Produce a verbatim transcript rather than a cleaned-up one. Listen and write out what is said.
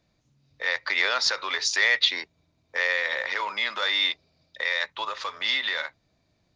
é, criança e adolescente, é, reunindo aí é, toda a família,